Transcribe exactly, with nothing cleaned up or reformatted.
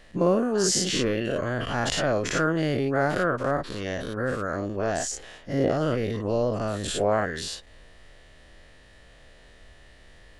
Most situated are Asheville, terminating rather abruptly at the river on the west, and elevated well above its waters.